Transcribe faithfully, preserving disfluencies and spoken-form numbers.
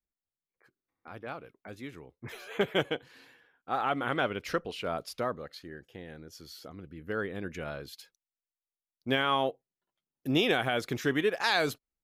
I doubt it, as usual. I'm I'm having a triple shot Starbucks here, Can. This is I'm going to be very energized. Now, Nina has contributed, as